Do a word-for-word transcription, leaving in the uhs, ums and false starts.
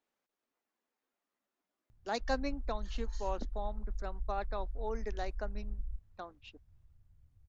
Lycoming Township was formed from part of old Lycoming Township.